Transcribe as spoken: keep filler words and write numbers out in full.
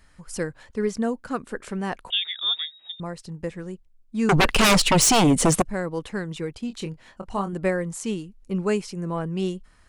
Oh, sir, there is no comfort from that, Marston bitterly. You but cast your seeds, as the parable terms your teaching, upon the barren sea, in wasting them on me.